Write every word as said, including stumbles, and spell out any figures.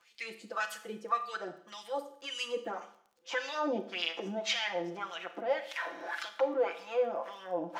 две тысячи двадцать третьего года, но ВОЗ и ныне там. Чиновники изначально сделали проект, который не